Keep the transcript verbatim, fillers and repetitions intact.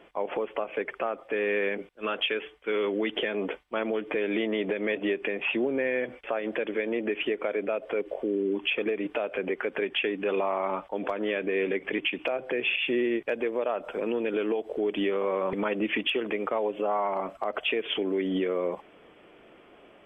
au fost afectate în acest weekend mai multe linii de medie tensiune. S-a intervenit de fiecare dată cu celeritate de către cei de la compania de electricitate și, e adevărat, în unele locuri mai dificil din cauza accesului